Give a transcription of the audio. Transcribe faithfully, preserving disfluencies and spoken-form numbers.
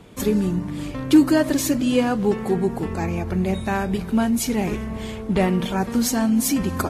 Streaming juga tersedia buku-buku karya pendeta Bikman Sirait dan ratusan C D